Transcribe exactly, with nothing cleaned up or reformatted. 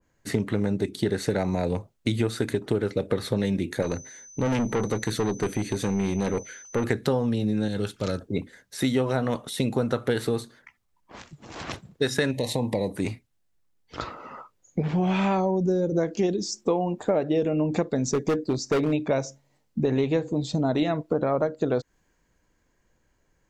simplemente quiere ser amado. Y yo sé que tú eres la persona indicada. No me importa que solo te fijes en mi dinero, porque todo mi dinero es para ti. Si yo gano cincuenta pesos, sesenta son para ti. Wow, de verdad que eres todo un caballero. Nunca pensé que tus técnicas de ligue funcionarían, pero ahora que lo